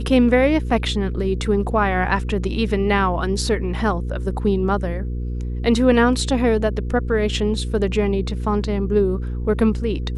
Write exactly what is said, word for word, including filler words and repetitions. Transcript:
He came very affectionately to inquire after the even now uncertain health of the Queen Mother, and to announce to her that the preparations for the journey to Fontainebleau were complete